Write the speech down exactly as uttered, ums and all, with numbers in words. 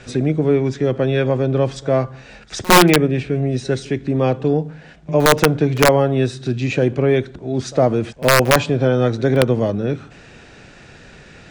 Sejmiku Wojewódzkiego pani Ewa Wędrowska. Wspólnie byliśmy w Ministerstwie Klimatu. Owocem tych działań jest dzisiaj projekt ustawy o właśnie terenach zdegradowanych.